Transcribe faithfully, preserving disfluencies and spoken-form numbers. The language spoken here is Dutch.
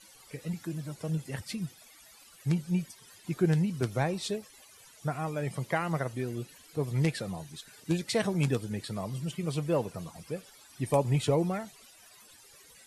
En die kunnen dat dan niet echt zien. Niet, niet, die kunnen niet bewijzen, naar aanleiding van camerabeelden, dat er niks aan de hand is. Dus ik zeg ook niet dat er niks aan de hand is. Misschien was er wel wat aan de hand. Hè? Je valt niet zomaar.